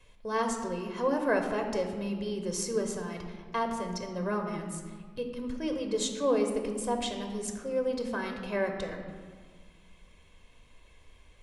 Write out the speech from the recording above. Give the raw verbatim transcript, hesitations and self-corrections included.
Lastly, however effective may be the suicide absent in the romance, it completely destroys the conception of his clearly defined character.